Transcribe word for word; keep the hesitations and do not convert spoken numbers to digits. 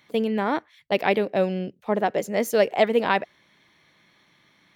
thing in that. Like I don't own part of that business. So like everything I've